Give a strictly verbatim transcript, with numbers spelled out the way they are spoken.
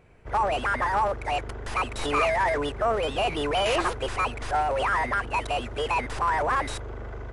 Sorry, not a old trip. Thank you, where are we going anyway? Besides, so we are not getting beaten for once.